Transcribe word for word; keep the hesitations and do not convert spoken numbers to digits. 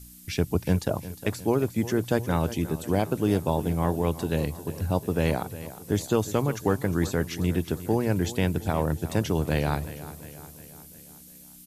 with Intel. Explore the future of technology that's rapidly evolving our world today with the help of A I. There's still so much work and research needed to fully understand the power and potential of A I.